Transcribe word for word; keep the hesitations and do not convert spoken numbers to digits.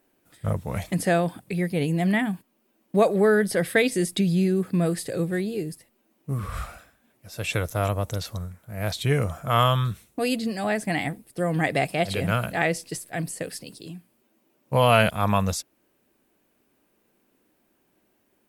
Oh, boy. And so you're getting them now. What words or phrases do you most overuse? Ooh, I guess I should have thought about this when I asked you. Um, well, you didn't know I was going to throw them right back at I you. I did not. I was just, I'm so sneaky. Well, I, I'm on this.